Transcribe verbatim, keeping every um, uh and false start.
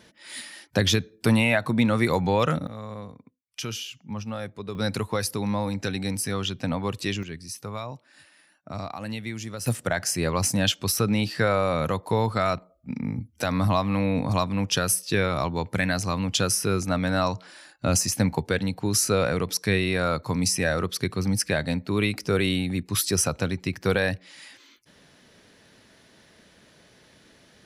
Takže to nie je akoby nový obor, čož možno je podobné trochu aj s tou umelou inteligenciou, že ten obor tiež už existoval, ale nevyužíva sa v praxi. A vlastne až v posledných rokoch a tam hlavnú, hlavnú časť, alebo pre nás hlavnú časť znamenal systém Copernicus Európskej komisie a Európskej kozmickej agentúry, ktorý vypustil satelity, ktoré